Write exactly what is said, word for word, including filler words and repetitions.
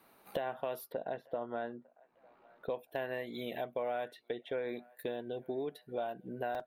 درخواست از دامن گفتن این عبارت به جای گونه بود و نه